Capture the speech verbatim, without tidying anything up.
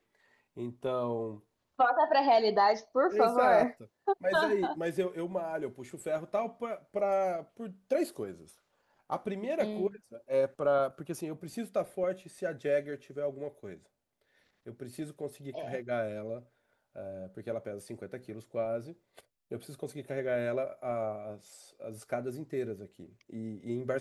Então, Volta pra realidade, por favor. exato. Mas aí, mas eu, eu malho, eu puxo ferro e tal pra, pra, por três coisas. A primeira Hum, coisa é pra. Porque assim, eu preciso estar forte se a Jagger tiver alguma coisa. Eu preciso conseguir é. carregar ela, eh, porque ela pesa cinquenta quilos quase. Eu preciso conseguir carregar ela as, as escadas inteiras aqui. E, e em